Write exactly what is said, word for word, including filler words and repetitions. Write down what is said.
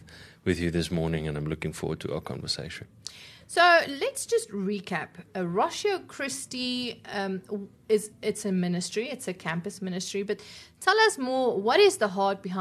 with you this morning, and I'm looking forward to our conversation. So let's just recap. Uh, Ratio Christi um, is it's a ministry, it's a campus ministry, but tell us more, what is the heart behind